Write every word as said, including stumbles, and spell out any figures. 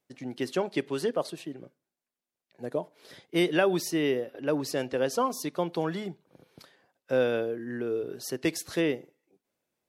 C'est une question qui est posée par ce film. D'accord ? Et là où c'est, là où c'est intéressant, c'est quand on lit euh, le, cet extrait